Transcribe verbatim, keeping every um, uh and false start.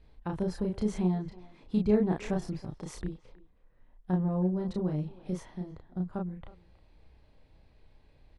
Athos waved his hand. He dared not trust himself to speak, and Raoul went away, his head uncovered.